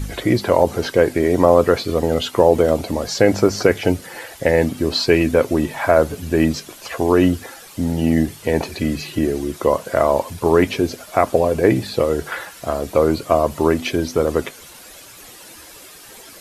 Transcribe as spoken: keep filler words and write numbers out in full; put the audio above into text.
It is to obfuscate the email addresses. I'm going to scroll down to my census section, and you'll see that we have these three new entities here. We've got our breaches Apple I D, so uh, those are breaches that have